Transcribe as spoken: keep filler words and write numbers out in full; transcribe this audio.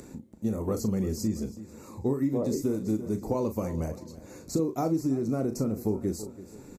you know, WrestleMania season, or even right. just the, the, the qualifying matches. So obviously there's not a ton of focus